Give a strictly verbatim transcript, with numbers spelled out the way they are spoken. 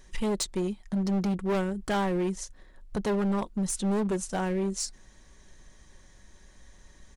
appeared to be, and indeed were, diaries, but they were not Mister Milburgh's diaries.